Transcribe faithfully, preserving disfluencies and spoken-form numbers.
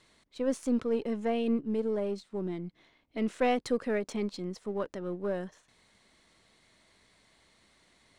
She was simply a vain, middle-aged woman, and Frere took her attentions for what they were worth.